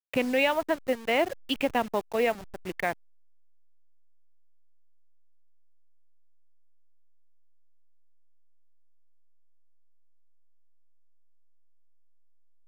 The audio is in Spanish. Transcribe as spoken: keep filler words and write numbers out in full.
que no íbamos a entender y que tampoco íbamos a aplicar.